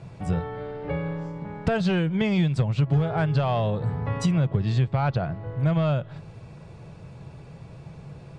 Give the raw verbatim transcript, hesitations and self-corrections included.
子。但是命运总是不会按照既定的轨迹去发展，那么